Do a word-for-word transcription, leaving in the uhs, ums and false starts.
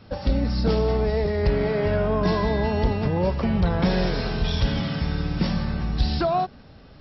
assim sou eu, pouco mais. Sou